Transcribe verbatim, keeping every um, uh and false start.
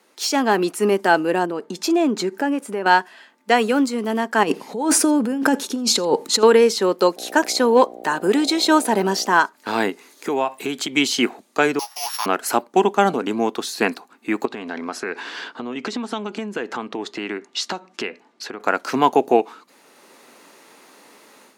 記者が見つめた村のいちねんじゅっかげつでは、だいよんじゅうななかい放送文化基金賞、奨励賞と企画賞をダブル受賞されました。はい、今日は エイチビーシー 北海道放送のある札幌からのリモート出演ということになります。あの生島さんが現在担当している下っけ、それから熊ここ、